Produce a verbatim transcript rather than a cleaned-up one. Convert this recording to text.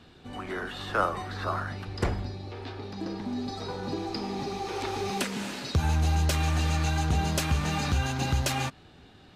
We're so sorry.